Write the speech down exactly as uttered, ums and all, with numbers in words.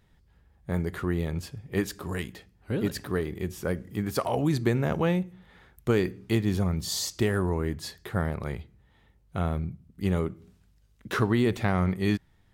and the Koreans. It's great. Really? It's great. It's like it's always been that way, but it is on steroids currently. Um, you know, Koreatown is